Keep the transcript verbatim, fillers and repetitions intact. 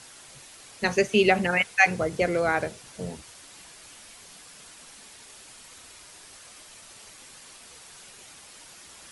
No sé si los noventa en cualquier lugar. como-